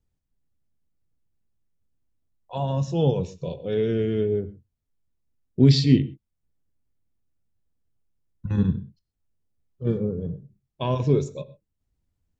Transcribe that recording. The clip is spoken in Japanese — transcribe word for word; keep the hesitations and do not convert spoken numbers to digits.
ああ、そうなんですか。ええ、美味しい。うん。うんうんうん。ああ、そうですか。